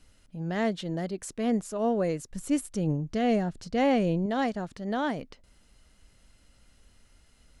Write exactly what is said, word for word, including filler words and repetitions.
Imagine that expense always persisting, day after day, night after night.